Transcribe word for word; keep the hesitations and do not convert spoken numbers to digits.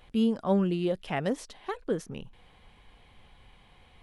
being only a chemist helps me.